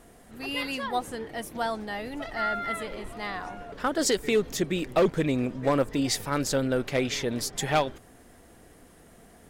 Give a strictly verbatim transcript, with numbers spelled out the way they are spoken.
really wasn't as well known um, as it is now. How does it feel to be opening one of these fan zone locations to help